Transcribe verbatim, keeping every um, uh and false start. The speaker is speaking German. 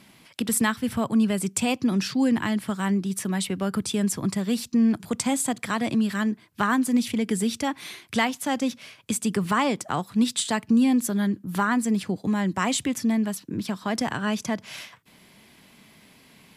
gibt es nach wie vor Universitäten und Schulen allen voran, die zum Beispiel boykottieren zu unterrichten. Protest hat gerade im Iran wahnsinnig viele Gesichter. Gleichzeitig ist die Gewalt auch nicht stagnierend, sondern wahnsinnig hoch. Um mal ein Beispiel zu nennen, was mich auch heute erreicht hat.